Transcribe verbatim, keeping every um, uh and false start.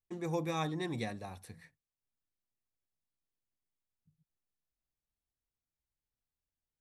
bir hobi haline mi geldi artık?